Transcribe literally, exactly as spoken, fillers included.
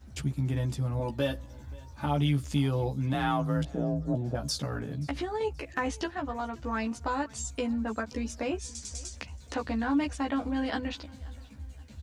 which we can get into in a little bit. How do you feel now versus when you got started? I feel like I still have a lot of blind spots in the Web three space. Tokenomics, I don't really understand.